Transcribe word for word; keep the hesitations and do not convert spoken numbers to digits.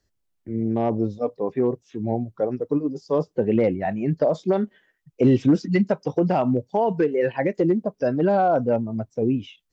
ما بالظبط، هو في ورك فروم هوم والكلام ده كله، بس هو استغلال. يعني انت اصلا الفلوس اللي انت بتاخدها مقابل الحاجات اللي انت بتعملها ده ما, ما تساويش.